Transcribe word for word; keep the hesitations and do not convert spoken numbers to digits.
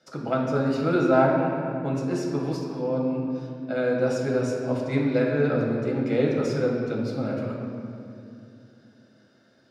Gebrannt, sondern ich würde sagen, uns ist bewusst geworden, äh, dass wir das auf dem Level, also mit dem Geld, was wir da da muss man einfach